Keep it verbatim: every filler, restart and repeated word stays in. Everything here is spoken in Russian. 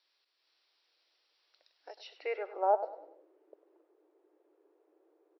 а четыре влад